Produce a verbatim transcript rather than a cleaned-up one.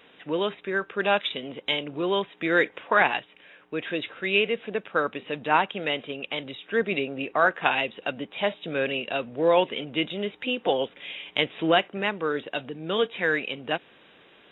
Willow Spirit Productions and Willow Spirit Press, which was created for the purpose of documenting and distributing the archives of the testimony of world indigenous peoples and select members of the military industrial